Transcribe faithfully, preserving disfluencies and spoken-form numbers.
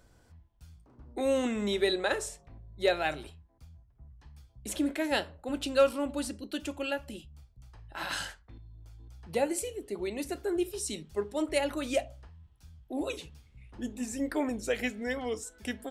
Un nivel más y a darle. Es que me caga. ¿Cómo chingados rompo ese puto chocolate? Ah. Ya decídete, güey. No está tan difícil. Proponte algo ya. Uy. veinticinco mensajes nuevos. Qué